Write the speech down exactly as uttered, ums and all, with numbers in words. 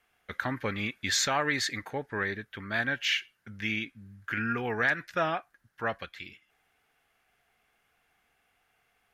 A company, Isaris Incorporated, to manage the Glorantha property.